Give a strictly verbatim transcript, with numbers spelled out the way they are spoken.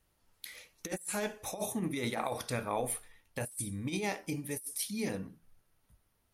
Deshalb pochen wir ja auch darauf, dass Sie mehr investieren.